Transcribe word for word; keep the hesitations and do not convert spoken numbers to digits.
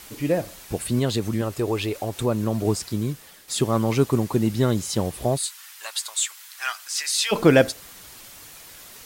populaire. Pour finir, j'ai voulu interroger Antoine Lambroschini sur un enjeu que l'on connaît bien ici en France, l'abstention. Alors, c'est sûr que l'abstention